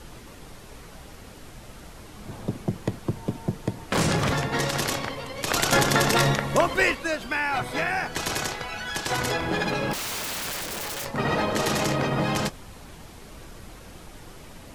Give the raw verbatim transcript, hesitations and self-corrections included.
What business, Mouse, yeah?